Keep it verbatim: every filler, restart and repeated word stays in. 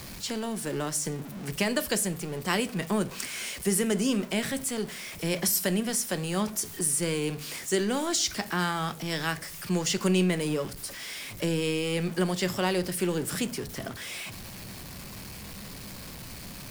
שלו, ולא, וכן דווקא סנטימנטלית מאוד. וזה מדהים, איך אצל אספנים ואספניות זה, זה לא השקעה רק כמו שקונים מניות, למרות שיכולה להיות אפילו רווחית יותר.